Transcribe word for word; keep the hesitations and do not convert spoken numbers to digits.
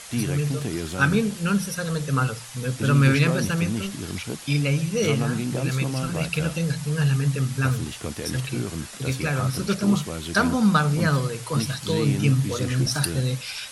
A mí no necesariamente malos, pero me venían pensamientos y la idea de la meditación es que no tengas, tengas la mente en blanco. O sea que, porque claro, nosotros estamos tan bombardeados de cosas todo el tiempo, de mensajes de